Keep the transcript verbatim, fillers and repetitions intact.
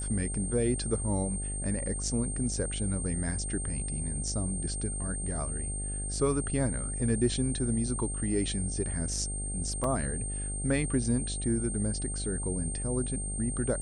depth may convey to the home an excellent conception of a master painting in some distant art gallery, so the piano, in addition to the musical creations it has inspired, may present to the domestic circle intelligent reproductions